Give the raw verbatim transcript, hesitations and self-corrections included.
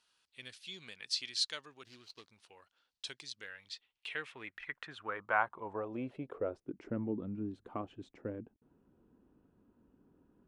In a few minutes he discovered what he was looking for, took his bearings, carefully picked his way back over a leafy crust that trembled under his cautious tread.